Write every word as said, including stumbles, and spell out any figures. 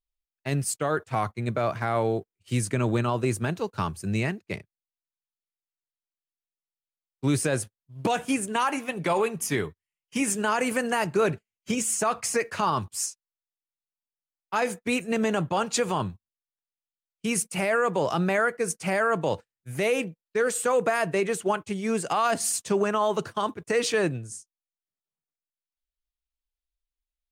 and start talking about how he's going to win all these mental comps in the end game. Blue says, but he's not even going to. He's not even that good. He sucks at comps. I've beaten him in a bunch of them. He's terrible. America's terrible. They, they're so bad. They just want to use us to win all the competitions.